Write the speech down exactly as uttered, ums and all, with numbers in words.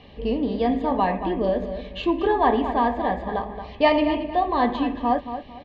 केणी यांचा वाढदिवस शुक्रवारी साजरा झाला। या निमित्त माझी खास